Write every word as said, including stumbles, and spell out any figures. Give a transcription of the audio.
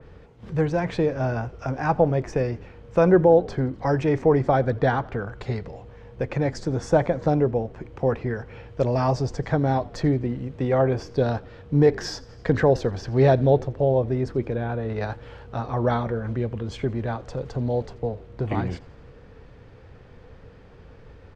There's actually a, an Apple makes a Thunderbolt to R J forty-five adapter cable that connects to the second Thunderbolt port here that allows us to come out to the, the Artist uh, Mix control surface. If we had multiple of these, we could add a, uh, a router and be able to distribute out to, to multiple devices.